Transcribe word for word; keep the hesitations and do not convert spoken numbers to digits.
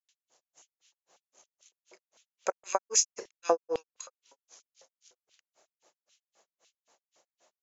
Провалился потолок.